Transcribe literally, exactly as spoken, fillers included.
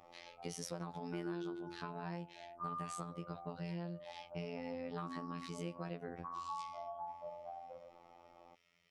Que ce soit dans ton ménage, dans ton travail, dans ta santé corporelle, euh, l'entraînement physique, whatever. Là.